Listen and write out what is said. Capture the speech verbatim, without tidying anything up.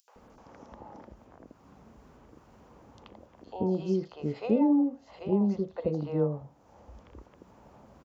индийский фильм фильм беспредел.